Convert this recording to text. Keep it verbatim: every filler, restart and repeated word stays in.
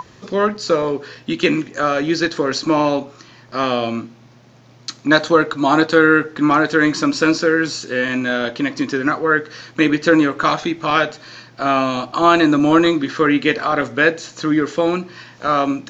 support, so you can uh, use it for a small um, network monitor, monitoring some sensors and uh, connecting to the network. Maybe turn your coffee pot uh, on in the morning before you get out of bed through your phone. Um,